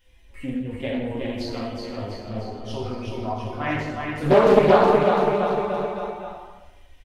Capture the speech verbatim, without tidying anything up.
You, you'll get more leads, more sort of larger clients.